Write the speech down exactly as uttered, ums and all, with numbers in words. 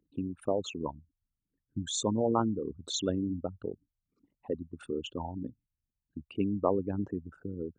King Falseron, whose son Orlando had slain in battle, headed the first army, and King Ballagante the third